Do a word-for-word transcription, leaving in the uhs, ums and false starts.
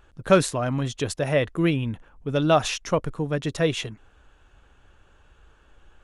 The coastline was just ahead, green, with a lush tropical vegetation.